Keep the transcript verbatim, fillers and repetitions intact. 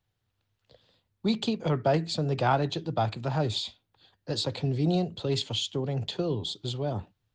We keep our bikes in the garage at the back of the house. It's a convenient place for storing tools as well.